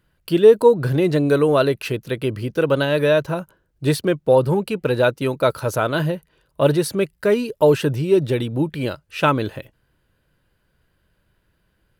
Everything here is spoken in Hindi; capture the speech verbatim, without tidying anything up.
किले को घने जंगलों वाले क्षेत्र के भीतर बनाया गया था, जिसमें पौधों की प्रजातियों का खज़ाना है और जिसमें कई औषधीय जड़ी बूटियाँ शामिल हैं।